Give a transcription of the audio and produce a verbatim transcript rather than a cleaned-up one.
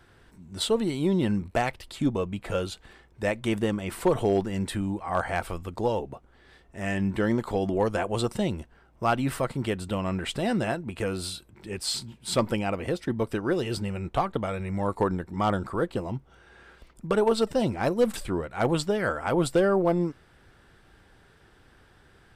The Soviet Union backed Cuba because that gave them a foothold into our half of the globe. And during the Cold War, that was a thing. A lot of you fucking kids don't understand that because it's something out of a history book that really isn't even talked about anymore according to modern curriculum. But it was a thing. I lived through it. I was there. I was there when